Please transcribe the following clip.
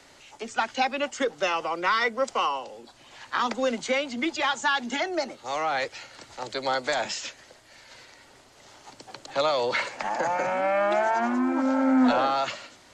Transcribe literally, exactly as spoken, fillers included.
It's like tapping a trip valve on Niagara Falls. I'll go in and change and meet you outside in ten minutes. All right. I'll do my best. Hello. uh...